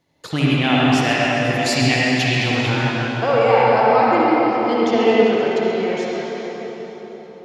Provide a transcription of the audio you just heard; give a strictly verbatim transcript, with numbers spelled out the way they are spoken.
cleaning up. Is that have you seen that change over time? Oh, yeah. Well, I've been in the gym for like two years.